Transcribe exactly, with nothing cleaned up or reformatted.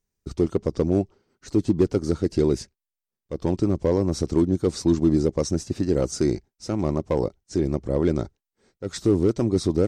их только потому, что тебе так захотелось. Потом ты напала на сотрудников службы безопасности Федерации, сама напала, целенаправленно. Так что в этом государстве